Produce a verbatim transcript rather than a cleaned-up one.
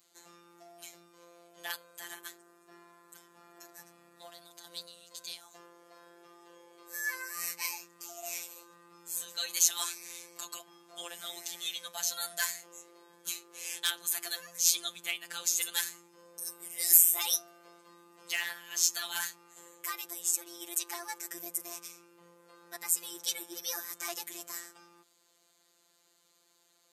だったら俺のために生きてよ。すごいでしょ、ここ俺のお気に入りの場所なんだ。あの魚、シノみたいな顔してるな。うるさい。じゃあ明日は彼と一緒にいる時間は格別で、私に生きる意味を与えてくれた。